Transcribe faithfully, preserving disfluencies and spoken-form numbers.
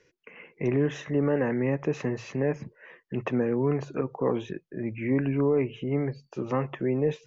Ilul Sliman ɛemya ass n snat n tmerwin akked deg yulyu agim d tẓa n twinas